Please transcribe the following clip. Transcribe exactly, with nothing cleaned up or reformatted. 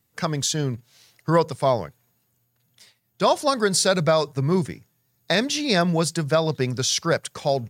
coming soon, who wrote the following. Dolph Lundgren said about the movie, M G M was developing the script called